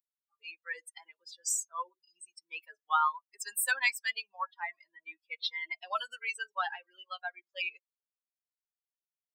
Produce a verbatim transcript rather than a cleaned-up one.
favorites, and it was just so easy to make as well. It's been so nice spending more time in the new kitchen, and one of the reasons why I really love Every Plate